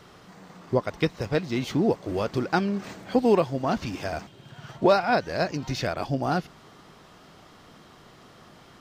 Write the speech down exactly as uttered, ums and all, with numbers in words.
وقد كثف الجيش وقوات الأمن حضورهما فيها وأعاد انتشارهما